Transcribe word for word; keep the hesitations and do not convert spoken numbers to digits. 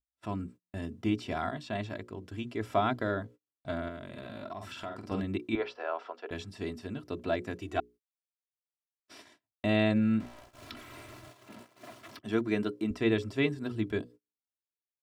van uh, dit jaar zijn ze eigenlijk al drie keer vaker uh, afgeschakeld dan in de eerste helft van tweeduizend tweeëntwintig. Dat blijkt uit die data. En het is ook bekend dat in tweeduizend tweeëntwintig liepen